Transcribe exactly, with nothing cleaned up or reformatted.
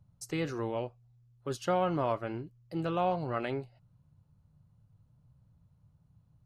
stage role was John Marvin in the long-running